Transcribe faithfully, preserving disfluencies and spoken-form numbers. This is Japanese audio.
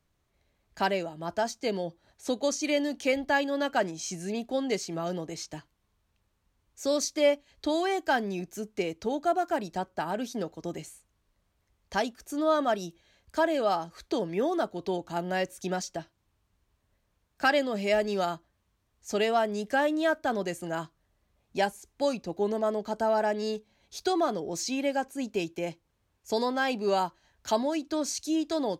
彼はまたしても底知れぬ検体の中に沈み込んでしまうのでした。そうして東映館に移ってとおかばかり経ったある日のことです。退屈のあまり、彼はふと妙なことを考えつきました。彼の部屋には、それはにかいにあったのですが、安っぽい床の間の傍らに一間の押し入れがついていて、その内部は鴨居と敷糸の